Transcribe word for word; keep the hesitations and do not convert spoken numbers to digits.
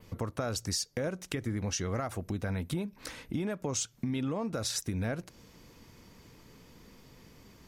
ρεπορτάζ της ΕΡΤ και τη δημοσιογράφου που ήταν εκεί είναι πως μιλώντας στην ΕΡΤ